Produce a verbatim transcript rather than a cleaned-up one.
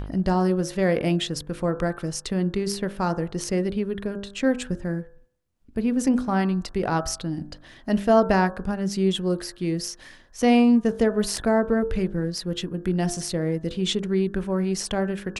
and Dolly was very anxious before breakfast to induce her father to say that he would go to church with her. But he was inclining to be obstinate, and fell back upon his usual excuse, saying that there were Scarborough papers which it would be necessary that he should read before he started for